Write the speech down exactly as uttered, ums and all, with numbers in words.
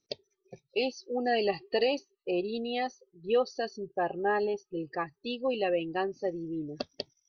Es una de las tres Erinias, diosas infernales del castigo y la venganza divina.